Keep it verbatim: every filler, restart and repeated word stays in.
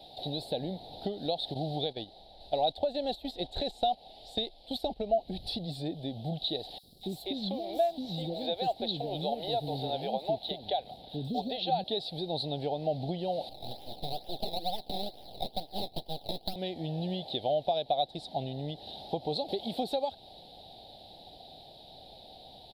qui ne s'allume que lorsque vous vous réveillez. Alors la troisième astuce est très simple, c'est tout simplement utiliser des boules qui est. Et ce, même si vous avez l'impression de dormir dans un environnement qui est calme. Bon, déjà, si vous êtes dans un environnement bruyant, mais une nuit qui est vraiment pas réparatrice en une nuit reposante, mais il faut savoir